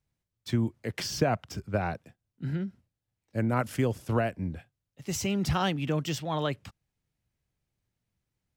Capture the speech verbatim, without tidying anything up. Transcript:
to accept that mm-hmm. and not feel threatened. At the same time, you don't just want to like